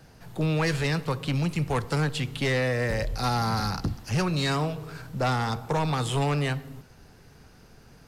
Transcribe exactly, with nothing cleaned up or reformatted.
Com um evento aqui muito importante, que é a reunião da Pro Amazônia